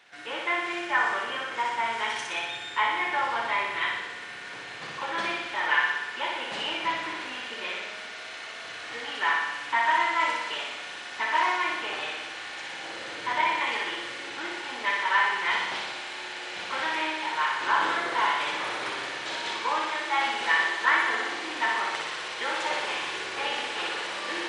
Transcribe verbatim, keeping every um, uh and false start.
データセンターをご利用くださいましてありがとうございます。この列車は八重紀江佐口行きです。次は宝ヶ池、宝ヶ池です。ただいまより運賃が変わります。この電車はワンマンカーです。合意の際には前の運賃箱に乗車券